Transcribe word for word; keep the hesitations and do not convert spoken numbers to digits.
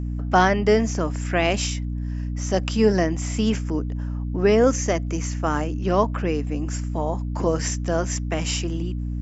abundance of fresh, succulent seafood will satisfy your cravings for coastal specialty.